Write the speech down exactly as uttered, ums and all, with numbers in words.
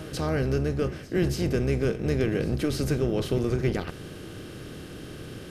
杀人的那个日记的那个那个人，就是这个我说的这个牙。